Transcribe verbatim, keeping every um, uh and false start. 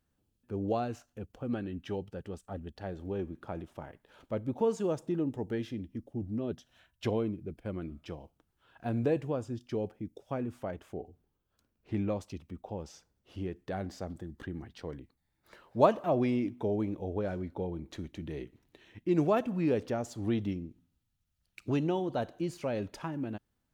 there was a permanent job that was advertised where we qualified. But because he was still on probation, he could not join the permanent job. And that was his job he qualified for. He lost it because he had done something prematurely. What are we going, or where are we going to today? In what we are just reading, we know that Israel time and